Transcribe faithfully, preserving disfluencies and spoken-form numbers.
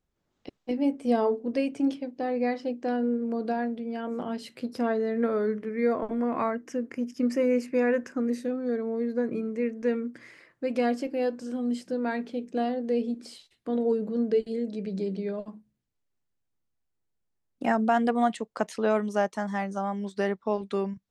Evet ya, bu dating app'ler gerçekten modern dünyanın aşk hikayelerini öldürüyor ama artık hiç kimseyle hiçbir yerde tanışamıyorum. O yüzden indirdim ve gerçek hayatta tanıştığım erkekler de hiç bana uygun değil gibi geliyor. Ya ben de buna çok katılıyorum, zaten her zaman muzdarip olduğum.